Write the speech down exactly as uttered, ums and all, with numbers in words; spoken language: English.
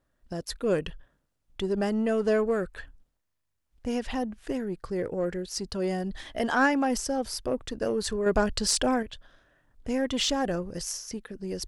That's good. Do the men know their work? They have had very clear orders, citoyenne, and I myself spoke to those who were about to start. They are to shadow, as secretly as